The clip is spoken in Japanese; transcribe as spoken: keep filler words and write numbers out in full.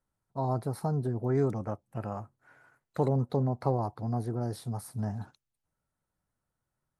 ああ、じゃあさんじゅうごユーロだったら、トロントのタワーと同じぐらいしますね。